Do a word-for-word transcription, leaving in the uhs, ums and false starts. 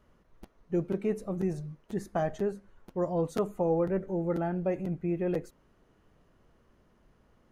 Duplicates of these dispatches were also forwarded overland by Imperial Express.